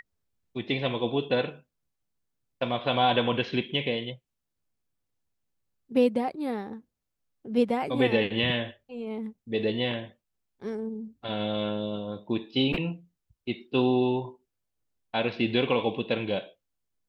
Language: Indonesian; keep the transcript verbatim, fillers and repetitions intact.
Kucing sama komputer. Sama-sama ada mode sleep-nya kayaknya. Bedanya, Oh, bedanya, bedanya. iya. Bedanya Mm. eh, kucing itu harus tidur kalau komputer enggak.